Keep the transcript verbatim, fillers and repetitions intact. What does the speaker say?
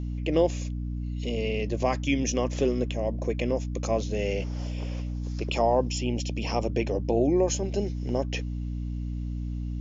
enough. Uh, the vacuum's not filling the carb quick enough because the the carb seems to be have a bigger bowl or something. Not